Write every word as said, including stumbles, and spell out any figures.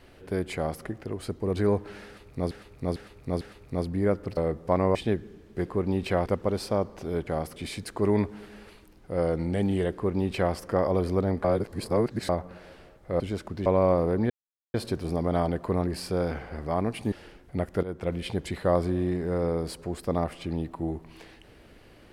té částky, kterou se podařilo naz, naz, naz, nazbírat. Panovačně rekordní částka, padesát část tisíc korun není rekordní částka, ale vzhledem k stavu, protože skutečně ve městě, to znamená, nekonaly se vánoční, na které tradičně přichází spousta návštěvníků.